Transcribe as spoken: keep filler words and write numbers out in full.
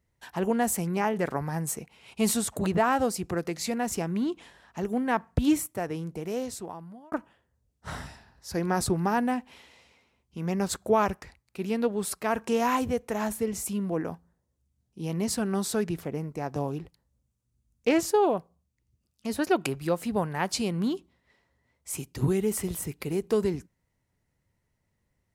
alguna señal de romance, en sus cuidados y protección hacia mí, alguna pista de interés o amor. Soy más humana y menos Quark, queriendo buscar qué hay detrás del símbolo. Y en eso no soy diferente a Doyle. Eso, eso es lo que vio Fibonacci en mí. Si tú eres el secreto del